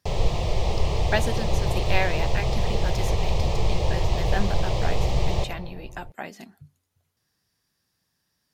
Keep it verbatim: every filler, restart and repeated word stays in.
Residents of the area actively participated in both November Uprising and January Uprising.